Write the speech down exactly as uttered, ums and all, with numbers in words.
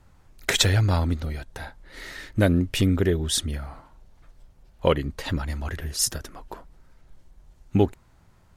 그제야 마음이 놓였다. 난 빙그레 웃으며 어린 태만의 머리를 쓰다듬었고 목